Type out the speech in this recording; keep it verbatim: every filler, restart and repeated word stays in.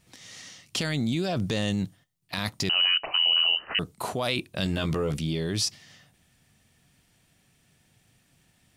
Karen, you have been active for quite a number of years.